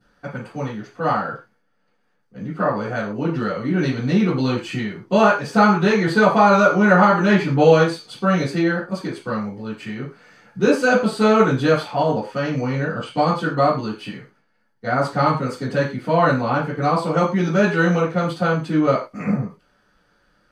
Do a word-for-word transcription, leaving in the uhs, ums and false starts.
happened twenty years prior. And you probably had a Woodrow. You didn't even need a Blue Chew. But it's time to dig yourself out of that winter hibernation, boys. Spring is here. Let's get sprung with Blue Chew. This episode and Jeff's Hall of Fame wiener are sponsored by Blue Chew. Guys, confidence can take you far in life. It can also help you in the bedroom when it comes time to uh,